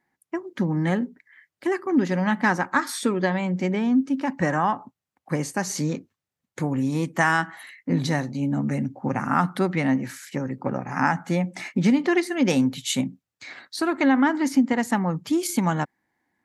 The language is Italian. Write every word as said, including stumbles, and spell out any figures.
È un tunnel che la conduce in una casa assolutamente identica, però questa sì, pulita, il giardino ben curato, piena di fiori colorati. I genitori sono identici, solo che la madre si interessa moltissimo alla